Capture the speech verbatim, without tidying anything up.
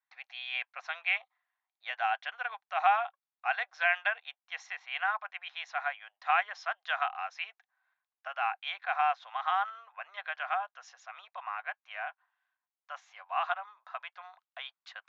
द्वितीये प्रसङ्गे यदा चन्द्रगुप्तः अलेक्साण्डर् इत्यस्य सेनापतिभिः सह युद्धाय सज्जः आसीत् तदा एकः सुमहान् वन्यगजः तस्य समीपमागत्य तस्य वाहनं भवितुम् ऐच्छत्।